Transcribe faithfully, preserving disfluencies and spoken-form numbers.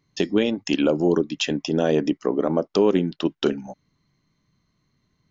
seguenti il lavoro di centinaia di programmatori in tutto il mondo.